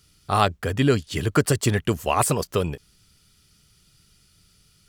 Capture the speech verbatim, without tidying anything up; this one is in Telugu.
ఆ గదిలో ఎలుక చచ్చినట్టు వాసనొస్తోంది.